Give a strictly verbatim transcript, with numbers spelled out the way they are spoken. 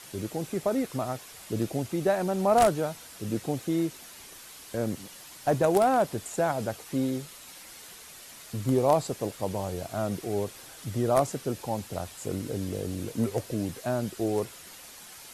بده يكون في فريق معك، بده يكون في دائما مراجع، بده يكون في أدوات تساعدك في دراسة القضايا and or دراسة الكونتراكتس العقود and or